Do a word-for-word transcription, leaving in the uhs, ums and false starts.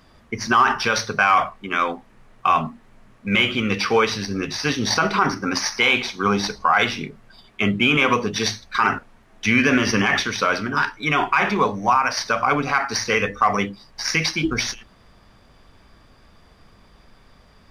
it's not just about, you know, um, making the choices and the decisions. Sometimes the mistakes really surprise you, and being able to just kind of do them as an exercise. I mean, I, you know, I do a lot of stuff. I would have to say that probably sixty percent